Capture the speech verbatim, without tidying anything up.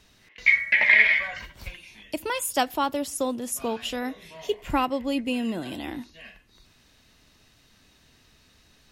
If my stepfather sold this sculpture, he'd probably be a millionaire.